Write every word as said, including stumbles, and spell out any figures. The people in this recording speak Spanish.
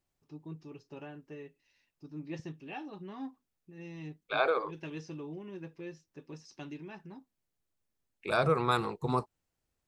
tú con tu restaurante, tú tendrías empleados, ¿no? Eh, Claro, primero tal vez solo uno y después te puedes expandir más, ¿no? claro, hermano. Como